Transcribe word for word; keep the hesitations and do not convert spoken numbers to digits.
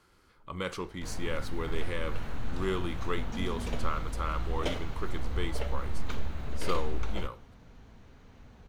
a Metro P C S where they have really great deals from time to time, or even Cricket's base price. So, you know,